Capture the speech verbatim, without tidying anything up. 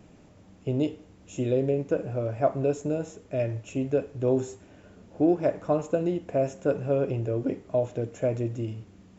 in it she lamented her helplessness and chided those who had constantly pestered her in the wake of the tragedy